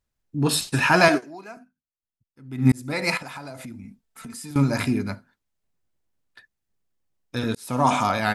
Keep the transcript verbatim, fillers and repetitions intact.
بص، الحلقة الأولى بالنسبة لي أحلى حلقة فيهم في السيزون الأخير ده. آه، الصراحة يعني.